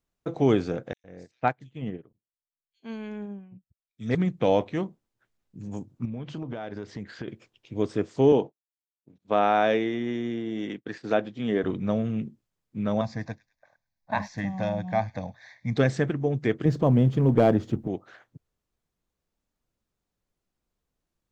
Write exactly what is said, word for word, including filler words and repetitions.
coisa, eh, saque dinheiro. Hum. Mesmo em Tóquio, v muitos lugares, assim, que você que você for, vai precisar de dinheiro, não não aceita aceita Cartão. cartão. Então é sempre bom ter, principalmente em lugares tipo